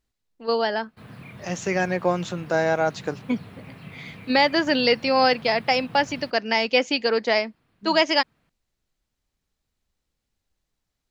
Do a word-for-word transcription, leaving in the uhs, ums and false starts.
वो वाला। ऐसे गाने कौन सुनता है यार आजकल। मैं तो सुन लेती हूँ, और क्या, टाइम पास ही तो करना है, कैसे ही करो चाहे। तू कैसे